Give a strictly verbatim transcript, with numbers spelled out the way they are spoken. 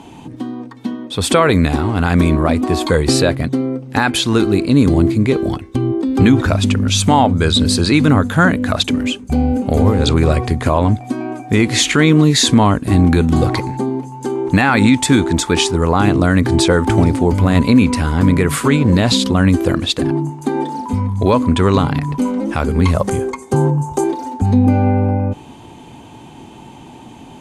So starting now, and I mean right this very second, absolutely anyone can get one. New customers, small businesses, even our current customers, or as we like to call them, the extremely smart and good-looking. Now you too can switch to the Reliant Learn and Conserve twenty-four plan anytime and get a free Nest Learning Thermostat. Welcome to Reliant. How can we help you?